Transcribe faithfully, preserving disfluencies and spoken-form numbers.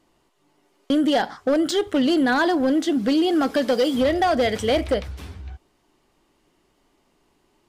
India ஒன்று புள்ளி நாலு ஒன்று பில்லியன் மக்கள் தொகை இரண்டாவது இடத்துல இருக்கு.